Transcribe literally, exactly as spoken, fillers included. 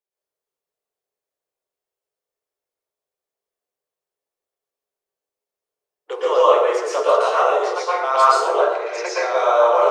Đúng rồi, bây giờ đào tạo sách ba số là những cái sách